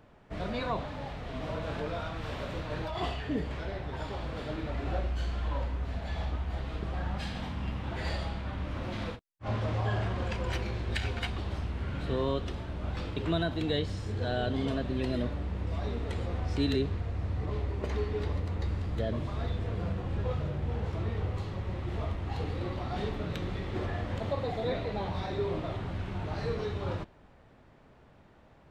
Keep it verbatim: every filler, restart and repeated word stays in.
Carnero. So, tikman natin guys. Uh, ano muna natin yung ano, sili. Yan.